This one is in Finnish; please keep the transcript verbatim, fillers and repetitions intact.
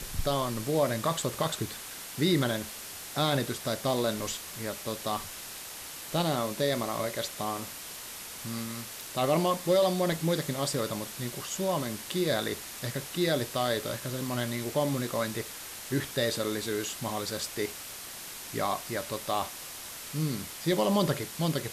Tää on vuoden kaksituhattakaksikymmentä viimeinen äänitys tai tallennus. Ja tota, tänään on teemana oikeastaan, hmm, tai varmaan voi olla muitakin asioita, mutta niin kuin suomen kieli, ehkä kielitaito, ehkä semmoinen niin kuin kommunikointi, yhteisöllisyys mahdollisesti. Ja, ja tota, hmm, siinä voi olla montakin, montakin